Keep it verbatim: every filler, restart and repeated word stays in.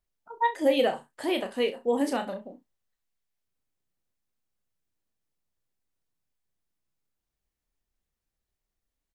那可以的，可以的，可以的，我很喜欢灯笼。